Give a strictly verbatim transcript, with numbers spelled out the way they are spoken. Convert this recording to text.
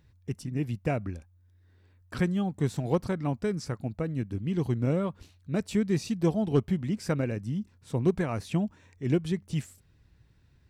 est inévitable. Craignant que son retrait de l'antenne s'accompagne de mille rumeurs, Mathieu décide de rendre publique sa maladie, son opération et l'objectif